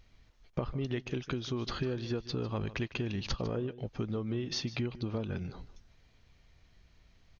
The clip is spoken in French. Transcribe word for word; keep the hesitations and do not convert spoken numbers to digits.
Parmi les quelques autres réalisateurs avec lesquels il travaille, on peut nommer Sigurd Wallén.